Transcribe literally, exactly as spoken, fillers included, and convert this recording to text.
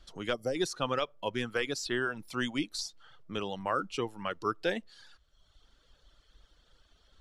we got Vegas coming up. I'll be in Vegas here in three weeks, middle of March, over my birthday.